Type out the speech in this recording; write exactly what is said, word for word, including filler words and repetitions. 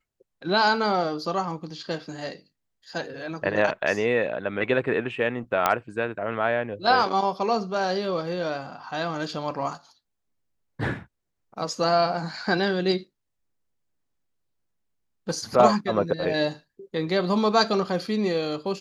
لا انا بصراحه ما كنتش خايف نهائي. خ... انا كنت يعني يعني بالعكس. ايه لما يجي لك القرش، يعني انت عارف ازاي تتعامل معاه يعني ولا لا، ما ايه؟ هو خلاص بقى، هي وهي حياه ونعيشها مره واحده. اصلا هنعمل ايه؟ بس بصراحه كان فاهمك. ايوه. كان جامد. هم بقى كانوا خايفين يخشوا